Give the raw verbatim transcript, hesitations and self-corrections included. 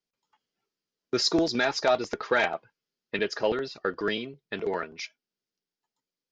The school's mascot is the crab, and its colors are green and orange.